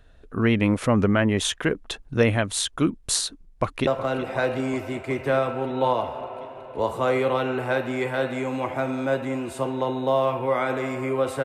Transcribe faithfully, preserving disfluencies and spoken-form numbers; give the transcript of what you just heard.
Reading from the manuscript, they have scoops, buckets. الحديث كتاب الله وخير الهدي هدي محمد صلى الله عليه وسلم